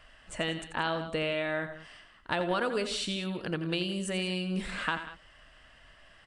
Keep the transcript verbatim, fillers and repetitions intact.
tent out there. I want to wish you an amazing, happy